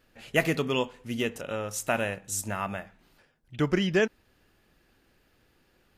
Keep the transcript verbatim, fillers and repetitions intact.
Jak je to bylo vidět uh, staré známé? Dobrý den.